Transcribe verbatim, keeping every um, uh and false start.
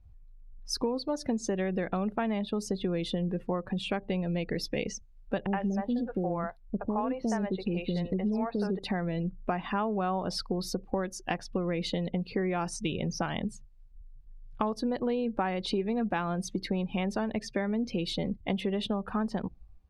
Schools must consider their own financial situation before constructing a makerspace, but as mentioned before, a quality STEM education is more so determined by how well a school supports exploration and curiosity in science. Ultimately, by achieving a balance between hands-on experimentation and traditional content,